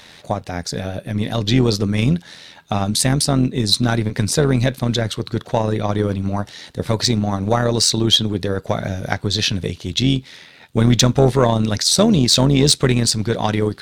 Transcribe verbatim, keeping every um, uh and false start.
quad packs. Uh, I mean, L G was the main. Um, Samsung is not even considering headphone jacks with good quality audio anymore. They're focusing more on wireless solution with their acqu- uh, acquisition of A K G. When we jump over on like Sony, Sony is putting in some good audio